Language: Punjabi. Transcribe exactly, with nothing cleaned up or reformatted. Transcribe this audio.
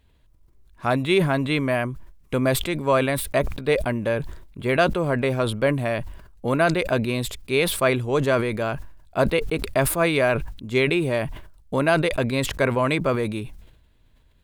ਹਾਂਜੀ ਹਾਂਜੀ ਮੈਮ ਡੋਮੈਸਟਿਕ ਵੋਏਲੈਂਸ ਐਕਟ ਦੇ ਅੰਡਰ ਜਿਹੜਾ ਤੁਹਾਡੇ ਹਸਬੈਂਡ ਹੈ ਉਹਨਾਂ ਦੇ ਅਗੇਂਸਟ ਕੇਸ ਫਾਈਲ ਹੋ ਜਾਵੇਗਾ ਅਤੇ ਇੱਕ ਐੱਫ ਆਈ ਆਰ ਜਿਹੜੀ ਹੈ ਉਹਨਾਂ ਦੇ ਅਗੇਂਸਟ ਕਰਵਾਉਣੀ ਪਵੇਗੀ।